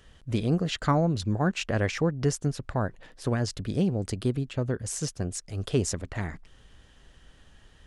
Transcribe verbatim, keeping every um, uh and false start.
The English columns marched at a short distance apart so as to be able to give each other assistance in case of attack.